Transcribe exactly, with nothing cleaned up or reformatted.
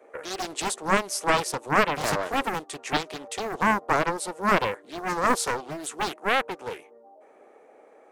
Eating just one slice of water is equivalent to drinking two whole bottles of water. You will also lose weight rapidly.